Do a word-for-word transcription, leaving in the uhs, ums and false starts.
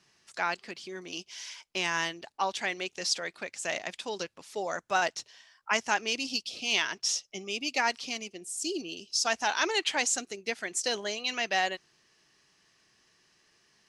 God could hear me. And I'll try and make this story quick because I've told it before, but I thought maybe he can't, and maybe God can't even see me. So I thought I'm going to try something different. Instead of laying in my bed and